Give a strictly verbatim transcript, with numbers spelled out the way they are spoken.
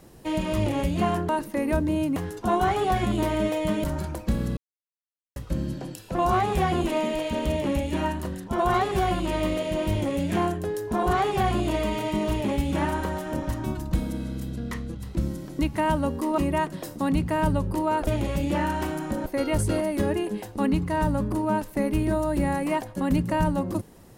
Nikalokuira, onikalokuwa feria, feria seyori, onikalokuwa ferio ya ya, onikaloku.